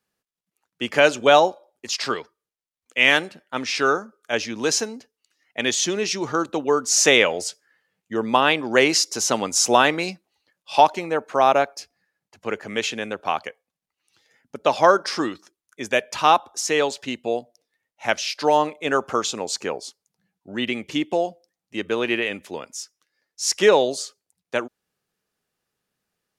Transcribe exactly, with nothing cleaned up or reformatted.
Because, well, it's true. And I'm sure as you listened, and as soon as you heard the word sales, your mind raced to someone slimy, hawking their product to put a commission in their pocket. But the hard truth is that top salespeople have strong interpersonal skills, reading people, the ability to influence, skills that